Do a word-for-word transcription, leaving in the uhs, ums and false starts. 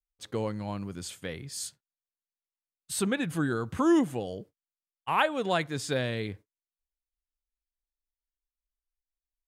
what's going on with his face. Submitted for your approval, I would like to say